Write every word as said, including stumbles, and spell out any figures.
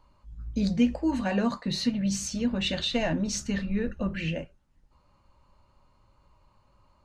Il découvre alors que celui-ci recherchait un mystérieux objet.